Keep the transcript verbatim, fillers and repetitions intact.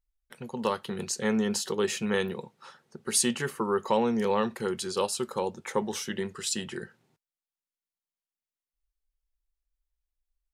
technical documents, and the installation manual. The procedure for recalling the alarm codes is also called the troubleshooting procedure.